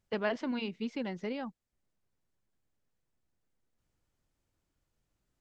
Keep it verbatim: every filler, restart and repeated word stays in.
¿Te parece muy difícil, en serio?